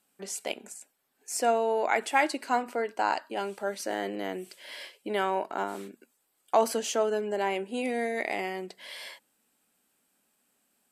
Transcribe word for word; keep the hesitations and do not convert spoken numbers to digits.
things. So I try to comfort that young person and, you know, um, also show them that I am here and